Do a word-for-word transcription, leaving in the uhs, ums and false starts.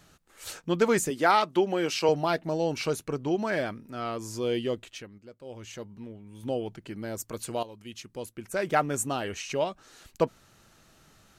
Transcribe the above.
Ну, дивися, я думаю, що Майк Мелоун щось придумає а, з Йокічем для того, щоб, ну, знову-таки не спрацювало двічі поспіль це. Я не знаю, що. Тобто